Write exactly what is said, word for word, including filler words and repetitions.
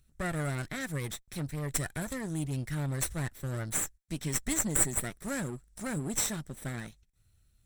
better on average compared to other leading commerce platforms, because businesses that grow, grow with Shopify.